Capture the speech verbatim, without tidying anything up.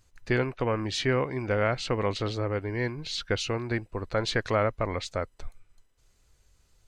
Tenen com a missió indagar sobre els esdeveniments que són d'importància clara per l'Estat.